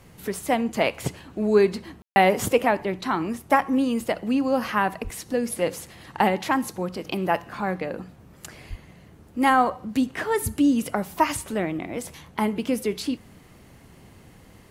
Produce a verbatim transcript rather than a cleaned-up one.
for Semtex would uh, stick out their tongues, that means that we will have explosives uh, transported in that cargo. Now, because bees are fast learners and because they're cheap,